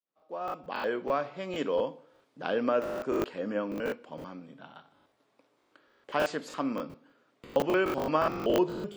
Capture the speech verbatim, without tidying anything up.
생각과 말과 행위로 날마다 그 계명을 범합니다. 팔십삼 문 더불 범한 모든